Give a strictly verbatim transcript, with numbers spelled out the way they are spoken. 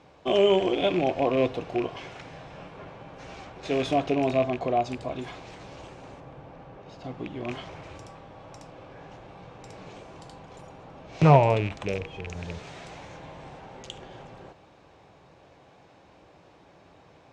Oh, eh, mo ho rotto il culo. Se questo altro uno se la fa ancora simpatica. Sta coglione. No, il flash.